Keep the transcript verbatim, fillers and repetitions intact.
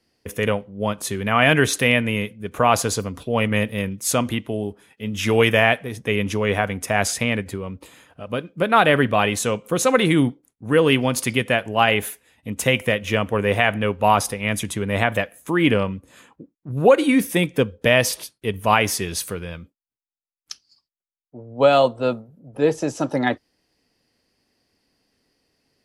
if they don't want to. Now, I understand the the process of employment, and some people enjoy that. They, they enjoy having tasks handed to them, uh, but but not everybody. So for somebody who really wants to get that life and take that jump where they have no boss to answer to and they have that freedom, what do you think the best advice is for them? Well, the this is something I